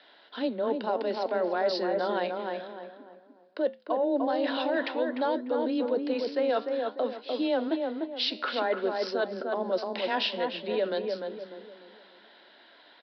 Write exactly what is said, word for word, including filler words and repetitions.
I know Papa is far wiser than I. But, oh, my heart will not believe what they say of, of him, she cried with sudden, almost passionate vehemence.